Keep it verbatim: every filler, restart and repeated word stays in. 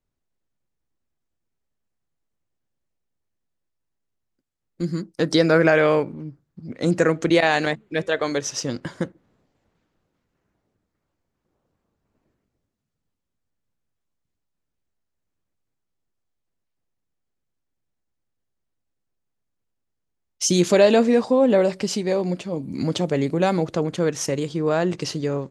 Ujú, entiendo, claro. Interrumpiría nue- nuestra conversación. Si fuera de los videojuegos, la verdad es que sí veo mucho, mucha película, me gusta mucho ver series igual, qué sé yo.